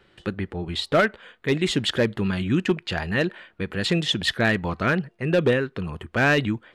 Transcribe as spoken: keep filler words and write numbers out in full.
But before we start, kindly subscribe to my YouTube channel by pressing the subscribe button and the bell to notify you